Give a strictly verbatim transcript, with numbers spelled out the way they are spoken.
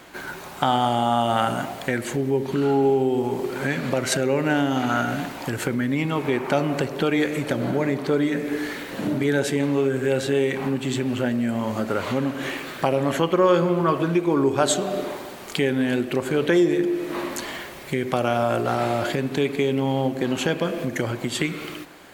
a el Fútbol Club eh, Barcelona, el femenino, que tanta historia y tan buena historia viene haciendo desde hace muchísimos años atrás. Bueno, para nosotros es un auténtico lujazo que en el Trofeo Teide, que para la gente que no, que no sepa, muchos aquí sí,